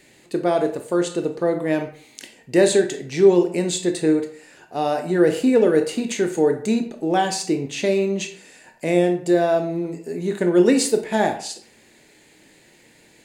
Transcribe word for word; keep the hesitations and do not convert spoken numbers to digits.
About at the first of the program, Desert Jewel Institute. Uh, you're a healer, a teacher for deep, lasting change, and um, you can release the past.